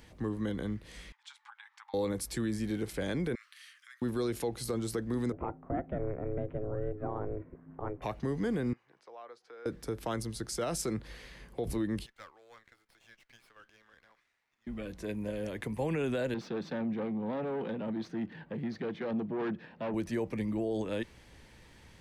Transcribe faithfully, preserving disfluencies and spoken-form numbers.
movement, and it's just predictable and it's too easy to defend. And we've really focused on just like moving the puck quick and, and making reads on on puck movement, and it's allowed us to to find some success, and hopefully we can keep that rolling because it's a huge piece of our game right now. You bet. And uh, a component of that is uh, Sam Giaguilano, and obviously uh, he's got you on the board uh, with the opening goal. Uh,